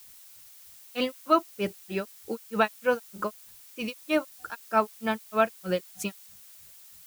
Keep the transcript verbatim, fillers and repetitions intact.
El nuevo propietario, Unibail Rodamco, decidió llevar a cabo una nueva remodelación.